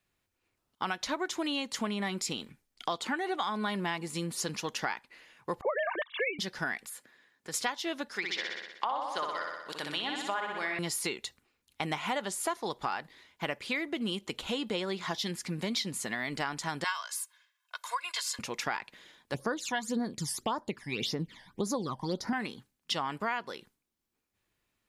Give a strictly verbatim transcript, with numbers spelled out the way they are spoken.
On October twenty-eighth, twenty nineteen, alternative online magazine Central Track reported a strange occurrence. The statue of a creature, all silver, with a man's body wearing a suit, and the head of a cephalopod had appeared beneath the Kay Bailey Hutchins Convention Center in downtown Dallas. According to Central Track, the first resident to spot the creation was a local attorney, John Bradley.